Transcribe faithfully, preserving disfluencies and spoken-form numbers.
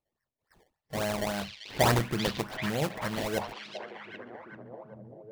want it to make it smooth and I